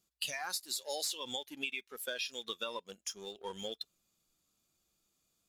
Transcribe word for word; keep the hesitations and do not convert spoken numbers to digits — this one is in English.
CAST is also a multimedia professional development tool or multi